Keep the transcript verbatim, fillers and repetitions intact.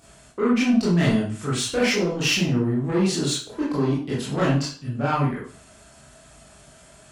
Urgent demand for special machinery raises quickly its rent in value.